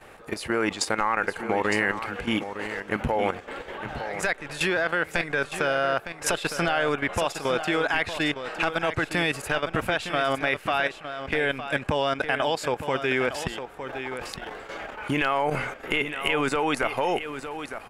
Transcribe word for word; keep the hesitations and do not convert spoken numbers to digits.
it's really just an honor to come over here and compete in Poland. Exactly. Did you ever think that uh, such a scenario would be possible, that you would actually have an opportunity to have a professional M M A fight here in, in Poland and also for the U F C? You know, it, it was always a hope.